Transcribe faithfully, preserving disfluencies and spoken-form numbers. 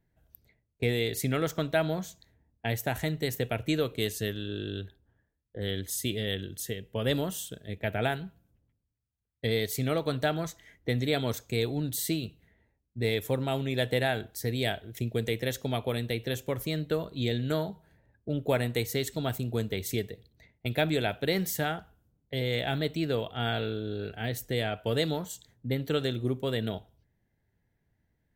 que si no los contamos, a esta gente, este partido que es el, el, el, el Podemos el catalán, eh, si no lo contamos, tendríamos que un sí de forma unilateral sería cincuenta y tres coma cuarenta y tres por ciento y el no un cuarenta y seis coma cincuenta y siete por ciento. En cambio, la prensa eh, ha metido al, a este a Podemos dentro del grupo de no.